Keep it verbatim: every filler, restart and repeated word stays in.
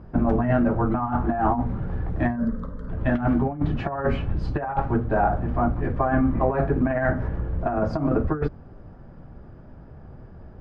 and the land that we're not now, and and I'm going to charge staff with that. If I'm if I'm elected mayor, uh, some of the first